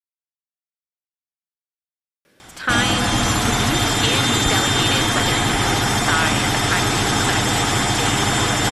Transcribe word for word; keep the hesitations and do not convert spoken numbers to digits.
Time